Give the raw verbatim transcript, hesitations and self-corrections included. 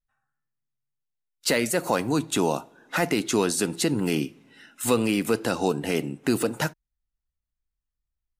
Chạy ra khỏi ngôi chùa, hai thầy chùa dừng chân nghỉ. Vừa nghỉ vừa thở hổn hển. Tư vẫn thắc